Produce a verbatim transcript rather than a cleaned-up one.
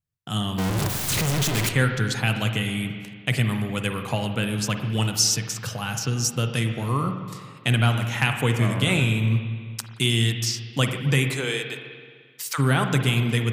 Um, because each of the characters had like a, I can't remember what they were called, but it was like one of six classes that they were. And about like halfway through the game, it, like they could, throughout the game, they would